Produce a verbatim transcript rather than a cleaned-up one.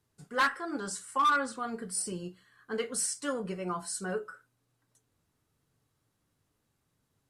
blackened as far as one could see, and it was still giving off smoke.